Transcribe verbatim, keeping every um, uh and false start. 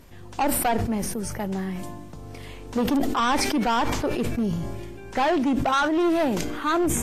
और फर्क महसूस करना है। लेकिन आज की बात तो इतनी ही। कल दीपावली है, हम